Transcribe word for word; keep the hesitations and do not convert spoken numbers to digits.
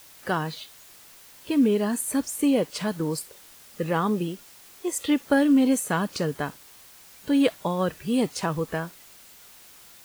काश कि मेरा सबसे अच्छा दोस्त राम भी इस ट्रिप पर मेरे साथ चलता तो ये और भी अच्छा होता।